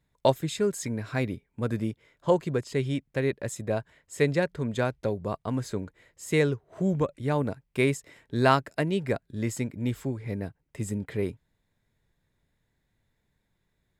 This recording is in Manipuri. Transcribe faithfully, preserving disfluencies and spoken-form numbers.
ꯑꯣꯐꯤꯁꯤꯌꯦꯜꯁꯤꯡꯅ ꯍꯥꯏꯔꯤ ꯃꯗꯨꯗꯤ ꯍꯧꯈꯤꯕ ꯆꯍꯤ ꯇꯔꯦꯠ ꯑꯁꯤꯗ ꯁꯦꯟꯖꯥ ꯊꯨꯝꯖꯥ ꯇꯧꯕ ꯑꯃꯁꯨꯡ ꯁꯦꯜ ꯍꯨꯕ ꯌꯥꯎꯅ ꯀꯦꯁ ꯂꯥꯈ ꯑꯅꯤꯒ ꯂꯤꯁꯤꯡ ꯅꯤꯐꯨ ꯍꯦꯟꯅ ꯊꯤꯖꯤꯟꯈ꯭ꯔꯦ꯫